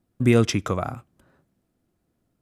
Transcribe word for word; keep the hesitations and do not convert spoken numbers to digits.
Bielčíková.